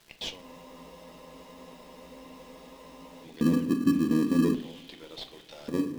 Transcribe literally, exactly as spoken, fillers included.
Pronti per ascoltare.